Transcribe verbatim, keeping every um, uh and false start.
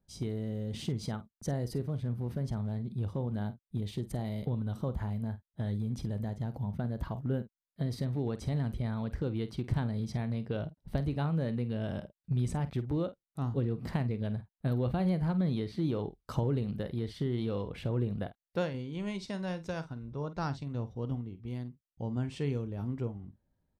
些事项。在随凤神父分享完以后呢，也是在我们的后台呢，呃，引起了大家广泛的讨论。呃，神父，我前两天啊，我特别去看了一下那个梵蒂冈的那个弥撒直播啊，我就看这个呢，呃，我发现他们也是有口领的，也是有首领的。对，因为现在在很多大型的活动里边，我们是有两种